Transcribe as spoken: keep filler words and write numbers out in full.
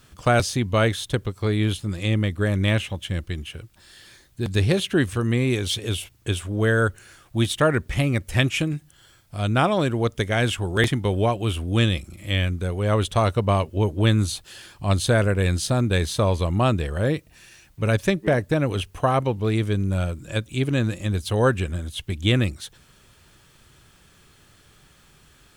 Class C bikes typically used in the A M A Grand National Championship. The, the history for me is is is where we started paying attention, uh, not only to what the guys were racing, but what was winning. And uh, we always talk about what wins on Saturday and Sunday sells on Monday, right? But I think back then it was probably even uh, at, even in, in its origin and its beginnings.